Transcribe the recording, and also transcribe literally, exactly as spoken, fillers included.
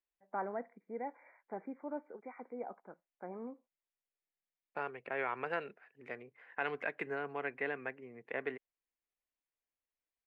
معلومات كتيرة، ففي فرص أُتيحت ليّا أكتر، فاهمني؟ فاهمِك أيوه، عامةً يعني أنا متأكد إن أنا المرّة الجاية لمّا آجي نتقابل